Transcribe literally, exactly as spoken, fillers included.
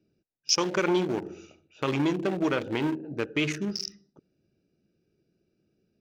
Són carnívors: s'alimenten voraçment de peixos.